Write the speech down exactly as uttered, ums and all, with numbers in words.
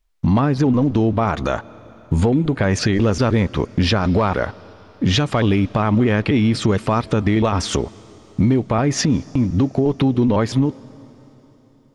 Mas eu não dou barda. Vondo cai-se lazarento, jaguara. Já falei pra mulher que isso é farta de laço. Meu pai sim, educou tudo nós no